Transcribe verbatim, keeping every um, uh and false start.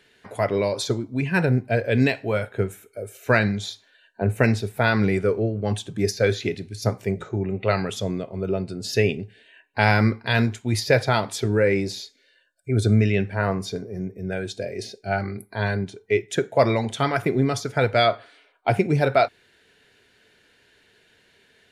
quite a lot. So we had a, a network of, of friends and friends of family that all wanted to be associated with something cool and glamorous on the on the London scene. Um, and we set out to raise, I think it was a million pounds in, in, in those days. Um, and it took quite a long time. I think we must have had about, I think we had about